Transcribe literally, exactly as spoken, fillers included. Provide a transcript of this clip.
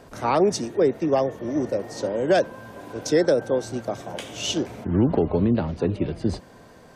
扛起为地方服务的责任，我觉得都是一个好事。如果国民党整体的支持